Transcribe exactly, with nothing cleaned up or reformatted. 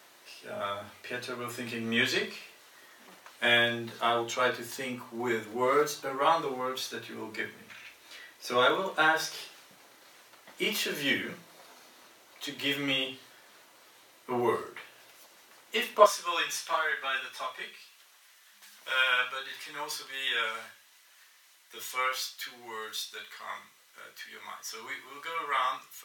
uh, Peter will think in music, and I will try to think with words around the words that you will give me. So I will ask each of you to give me a word. If possible, inspired by the topic, uh, but it can also be uh, the first two words that come uh, to your mind. So we will go around.